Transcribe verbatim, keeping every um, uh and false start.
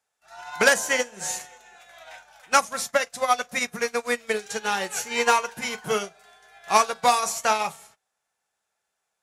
Blessings. Enough respect to all the people in the windmill tonight. Seeing all the people, all the bar staff.